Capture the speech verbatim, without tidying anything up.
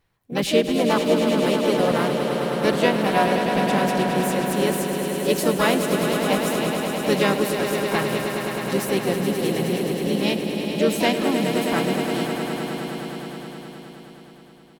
نشیبی علاقوں میں مئی کے دوران درجہ حرارت پچاس ڈگری سیلسیس ایک سو بائیس ڈگری ایف سے تجاوز کر سکتا ہے، جس سے گرمی کی لہریں نکلی ہیں جو سینکڑوں ہندوستانیوں کی